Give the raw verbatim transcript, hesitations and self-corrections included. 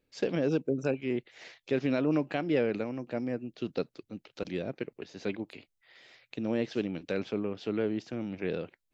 Se me hace pensar que, que al final uno cambia, ¿verdad? Uno cambia en su tatu- en totalidad, pero pues es algo que, que no voy a experimentar, solo, solo he visto en mi alrededor.